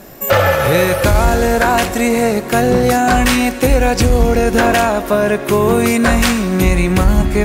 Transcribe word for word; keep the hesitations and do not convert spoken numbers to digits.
हे काल रात्रि है कल्याणी, तेरा जोड़ धरा पर कोई नहीं, मेरी माँ के